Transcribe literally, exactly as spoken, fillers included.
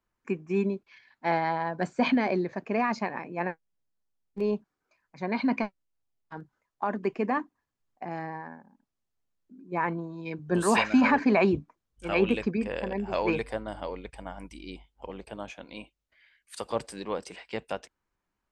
تديني. آه بس احنا اللي فاكراه عشان يعني ليه؟ عشان احنا كان ارض كده، آه يعني بص بنروح انا فيها هقول في العيد، العيد هقول لك الكبير كمان هقول بالذات. لك انا هقول لك انا عندي ايه هقول لك انا عشان ايه. افتكرت دلوقتي الحكايه بتاعت